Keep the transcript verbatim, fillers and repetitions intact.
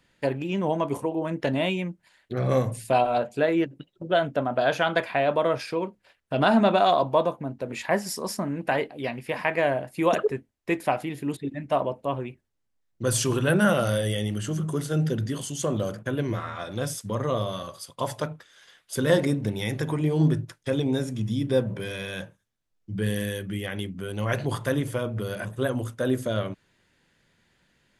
خارجين وهما بيخرجوا وانت نايم. اه فتلاقي بقى انت ما بقاش عندك حياة بره الشغل، فمهما بقى قبضك ما انت مش حاسس اصلا ان انت عاي- يعني في حاجة في وقت تدفع فيه الفلوس اللي انت قبضتها دي. بس شغلانه، يعني بشوف الكول سنتر دي خصوصا لو هتكلم مع ناس بره ثقافتك سلاها جدا. يعني انت كل يوم بتكلم ناس جديده ب... ب... ب... يعني بنوعات مختلفه، باخلاق مختلفه.